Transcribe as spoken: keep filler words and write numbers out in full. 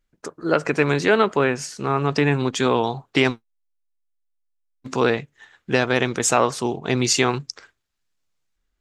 To- Las que te menciono, pues no, no tienen mucho tiempo de, de haber empezado su emisión.